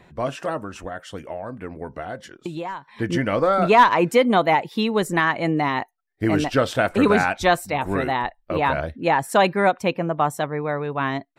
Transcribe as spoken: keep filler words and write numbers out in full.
Bus drivers were actually armed and wore badges. Yeah. Did you know that? Yeah, I did know that. He was not in that. He was that, just after he that. He was just after group. that. Okay. Yeah. Yeah. So I grew up taking the bus everywhere we went.